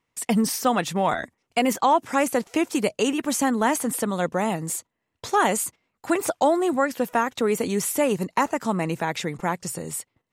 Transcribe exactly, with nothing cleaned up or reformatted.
and so much more. And is all priced at fifty to eighty percent less than similar brands. Plus, Quince only works with factories that use safe and ethical manufacturing practices.